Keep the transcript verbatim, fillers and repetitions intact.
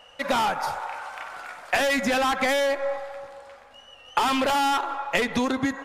কাজ এই জেলাকে আমরা এই দুর্বৃত্ত